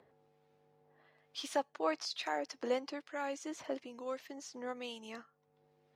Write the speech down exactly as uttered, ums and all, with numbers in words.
He supports charitable enterprises helping orphans in Romania.